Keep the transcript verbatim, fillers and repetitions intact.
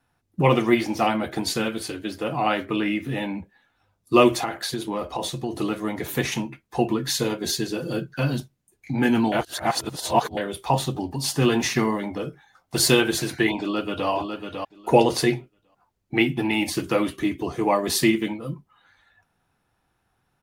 one of the reasons I'm a conservative is that I believe in low taxes where possible, delivering efficient public services at, at, at as minimal software as possible, but still ensuring that the services being delivered are delivered are quality, meet the needs of those people who are receiving them.